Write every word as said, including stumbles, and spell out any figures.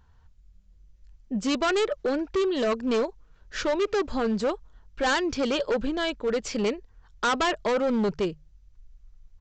জীবনের অন্তিম লগ্নেও শমিত ভঞ্জ প্রাণ ঢেলে অভিনয় করেছিলেন আবার অরণ্যতে